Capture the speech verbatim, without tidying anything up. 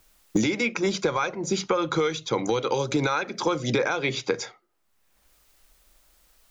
Lediglich der weithin sichtbare Kirchturm wurde originalgetreu wieder errichtet.